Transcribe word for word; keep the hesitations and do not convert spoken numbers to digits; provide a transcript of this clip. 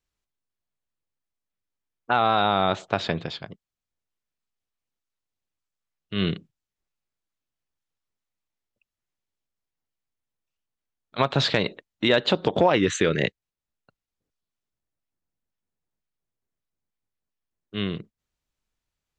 ああ、確かに確かに。うん。まあ確かに。いや、ちょっと怖いですよね。うん。